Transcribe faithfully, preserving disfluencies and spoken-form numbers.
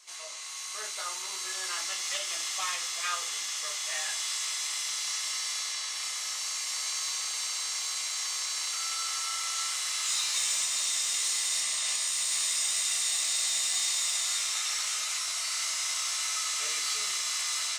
First I'll move in. I've been taking five thousand per pass. And you see,